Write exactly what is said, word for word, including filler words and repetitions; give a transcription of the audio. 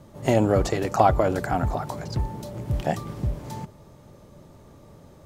and rotate it clockwise or counterclockwise. Okay.